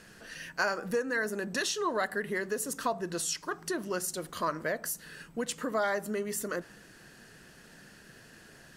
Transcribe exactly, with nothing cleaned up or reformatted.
Um, then there is an additional record here. This is called the descriptive list of convicts, which provides maybe some